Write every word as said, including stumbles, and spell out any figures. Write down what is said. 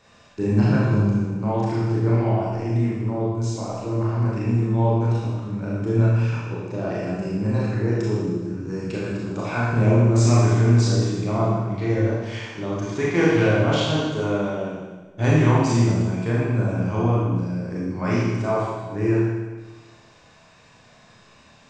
لان احنا كنا بنقعد في التجمع عائلي وبنقعد نسمع افلام محمد هنيدي ونقعد نضحك من قلبنا وبتاع. يعني من الحاجات وال- اللي كانت بتضحكني قوي مثلا في فيلم صعيدي في الجامعة الأمريكية ده، لو تفتكر مشهد آه، هاني رمزي لما كان آه، هو ال- المعيد بتاعه في الكلية.